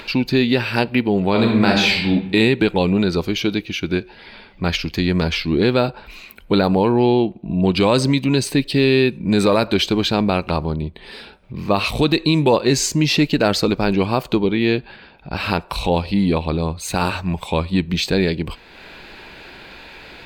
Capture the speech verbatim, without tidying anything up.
مشروطه یه حقی به عنوان مشروعه به قانون اضافه شده که شده مشروطه یه مشروعه و علما رو مجاز میدونسته که نظارت داشته باشن بر قوانین و خود این باعث میشه که در سال پنجاه و هفت دوباره حق خواهی یا حالا سهم خواهی بیشتری اگه بخ...